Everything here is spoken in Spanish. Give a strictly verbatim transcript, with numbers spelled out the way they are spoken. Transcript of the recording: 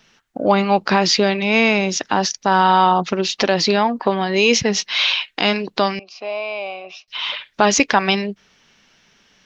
o en ocasiones hasta frustración, como dices. Entonces, básicamente